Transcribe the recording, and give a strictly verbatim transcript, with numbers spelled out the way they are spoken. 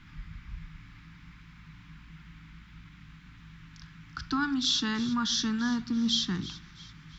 кто мишель машина это мишель